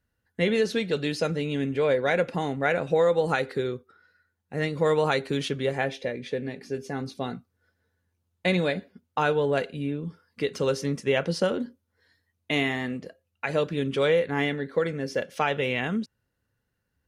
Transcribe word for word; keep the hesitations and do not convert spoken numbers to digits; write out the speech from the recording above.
Maybe this week you'll do something you enjoy. Write a poem. Write a horrible haiku. I think horrible haiku should be a hashtag, shouldn't it? Because it sounds fun. Anyway, I will let you get to listening to the episode. And I hope you enjoy it. And I am recording this at five a.m.